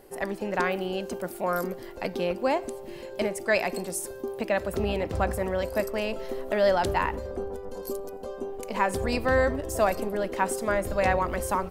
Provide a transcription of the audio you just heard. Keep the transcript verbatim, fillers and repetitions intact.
It's everything that I need to perform a gig with, and it's great. I can just pick it up with me and it plugs in really quickly. I really love that. It has reverb, so I can really customize the way I want my song